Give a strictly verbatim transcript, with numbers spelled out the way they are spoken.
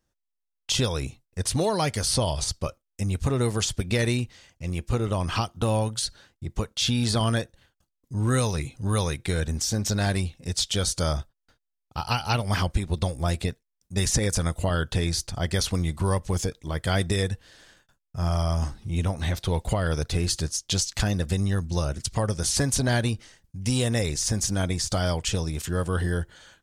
chili. It's more like a sauce, but and you put it over spaghetti and you put it on hot dogs. You put cheese on it. Really, really good. In Cincinnati, it's just a, I, I don't know how people don't like it. They say it's an acquired taste. I guess when you grew up with it like I did, uh, you don't have to acquire the taste. It's just kind of in your blood. It's part of the Cincinnati D N A, Cincinnati style chili. If you're ever here,